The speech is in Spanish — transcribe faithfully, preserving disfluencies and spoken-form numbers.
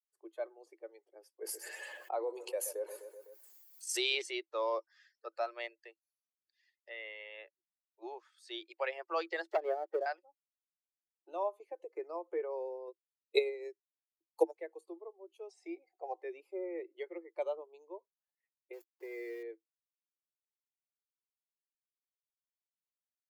escuchar música mientras pues hago mi quehacer. Sí, sí, todo, totalmente. Eh, uf, sí. Y por ejemplo, ¿hoy tienes planeado hacer algo? No, fíjate que no, pero eh, como que acostumbro mucho, sí, como te dije, yo creo que cada domingo, este...